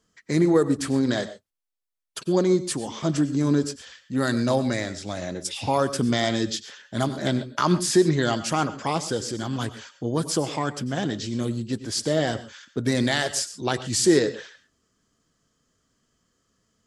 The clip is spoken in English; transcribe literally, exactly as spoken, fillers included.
Anywhere between that twenty to one hundred units, you're in no man's land. It's hard to manage. And I'm and I'm sitting here, I'm trying to process it. I'm like, well, what's so hard to manage? You know, you get the staff, but then that's, like you said,